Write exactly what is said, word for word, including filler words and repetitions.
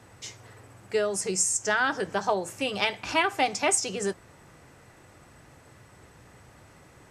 girls who started the whole thing. And how fantastic is it